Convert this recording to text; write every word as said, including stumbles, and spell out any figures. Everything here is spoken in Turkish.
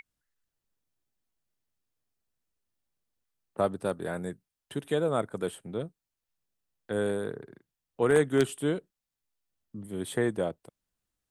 Tabii tabii, yani Türkiye'den arkadaşımdı. Ee, Oraya göçtü. Şeydi hatta.